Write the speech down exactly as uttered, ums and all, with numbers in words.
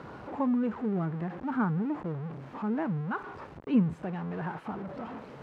kommer ihåg det när han eller hon har lämnat Instagram i det här fallet då.